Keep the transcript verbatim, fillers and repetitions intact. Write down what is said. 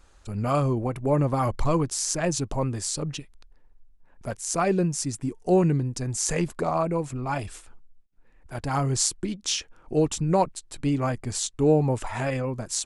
For know what one of our poets says upon this subject, that silence is the ornament and safeguard of life, that our speech ought not to be like a storm of hail that